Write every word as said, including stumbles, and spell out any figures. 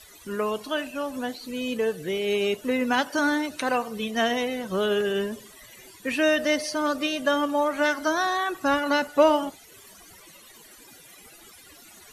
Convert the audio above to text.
L'autre jour, je me suis levé plus matin qu'à l'ordinaire. Je descendis dans mon jardin par la porte